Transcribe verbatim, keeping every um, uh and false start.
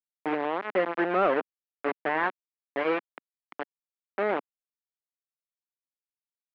and remote without a